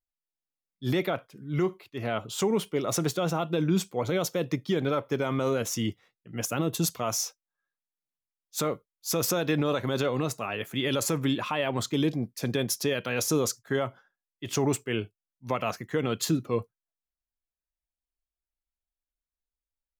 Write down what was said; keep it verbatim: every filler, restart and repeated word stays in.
lækkert look, det her solospil, og så hvis det også har det der lydspor, så kan det også være, at det giver netop det der med at sige, jamen, hvis der er noget tidspres, så, så, så er det noget, der kan være til at understrege det, fordi ellers så vil, har jeg måske lidt en tendens til, at når jeg sidder og skal køre et solospil, hvor der skal køre noget tid på,